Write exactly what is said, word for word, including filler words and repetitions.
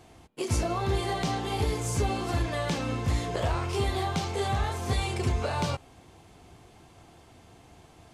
You told me that it's over now, but I can't help that I think about